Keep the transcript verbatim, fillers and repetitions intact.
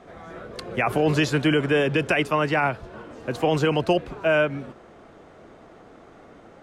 Ja, voor ons is het natuurlijk de, de tijd van het jaar. Het is voor ons helemaal top. Um,